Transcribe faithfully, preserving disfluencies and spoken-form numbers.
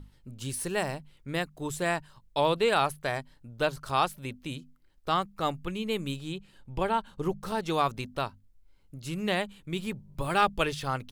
जिसलै में कुसै औह्दे आस्तै दरखास्त दित्ती तां कंपनी ने मिगी बड़ा रुक्खा जवाब दित्ता जि'न्नै मिगी बड़ा परेशान कीता।